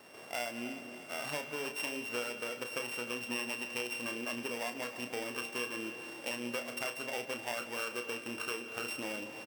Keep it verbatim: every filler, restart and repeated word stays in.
um, helped really change the, the, the face of engineering education and, and get a lot more people interested in, in the types of open hardware that they can create personally.